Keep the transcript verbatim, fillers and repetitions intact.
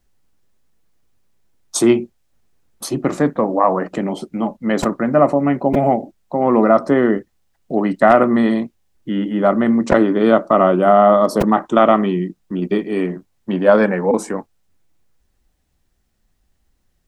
Sí, sí, perfecto. Wow, es que no, no, me sorprende la forma en cómo, cómo lograste ubicarme y, y darme muchas ideas para ya hacer más clara mi, mi, ide- eh, mi idea de negocio.